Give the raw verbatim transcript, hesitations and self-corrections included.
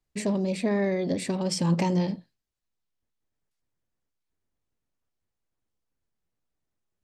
有时候没事儿的时候喜欢干的